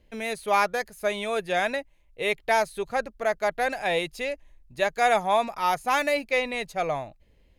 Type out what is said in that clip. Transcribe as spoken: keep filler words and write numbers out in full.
मे स्वादक संयोजन एकटा सुखद प्रकटन अछि जकर हम आशा नहि कयने छलहुँ।